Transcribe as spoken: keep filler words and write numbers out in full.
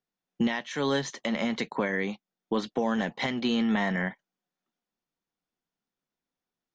Naturalist and antiquary, was born at Pendeen Manor.